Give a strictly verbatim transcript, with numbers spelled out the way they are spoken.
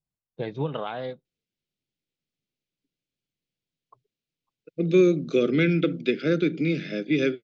Casual रहा है। अब गवर्नमेंट अब देखा जाए तो इतनी हैवी हैवी